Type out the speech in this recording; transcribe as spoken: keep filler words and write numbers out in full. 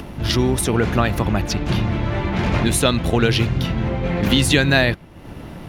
jour sur le plan informatique. Nous sommes prologiques, visionnaires.